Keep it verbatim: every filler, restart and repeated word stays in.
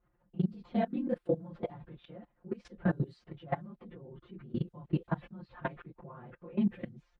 In determining the form of the aperture, we suppose the jamb of the door to be of the utmost height required for entrance.